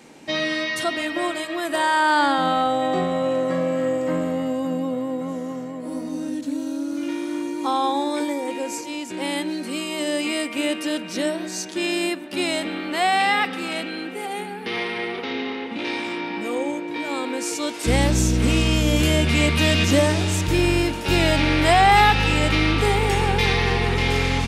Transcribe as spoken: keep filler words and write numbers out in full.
to be ruling without. All legacies end here, you get to just keep getting there, getting there. No promise or test here, you get to just keep getting there, getting there.